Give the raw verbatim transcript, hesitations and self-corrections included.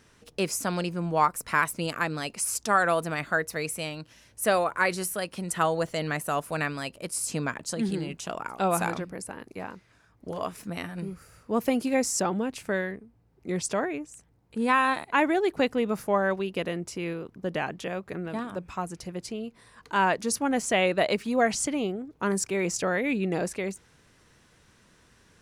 If someone even walks past me, I'm like startled and my heart's racing. So I just like can tell within myself when I'm like, it's too much. Like mm-hmm. you need to chill out. Oh, one hundred percent. So. Yeah. Woof, man. Oof. Well, thank you guys so much for your stories. Yeah. I really quickly, before we get into the dad joke and the, yeah. the positivity, uh, just want to say that if you are sitting on a scary story or you know scary